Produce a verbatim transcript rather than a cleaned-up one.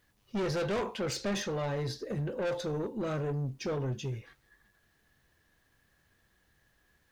He is a doctor specialised in otolaryngology.